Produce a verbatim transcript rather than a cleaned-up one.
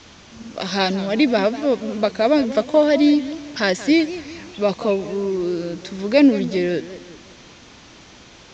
ahantu ari bakaba bumva ko hari hasi baka tuvugana urugero